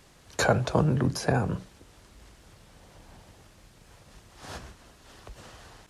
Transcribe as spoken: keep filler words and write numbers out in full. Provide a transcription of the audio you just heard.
Kanton Luzern.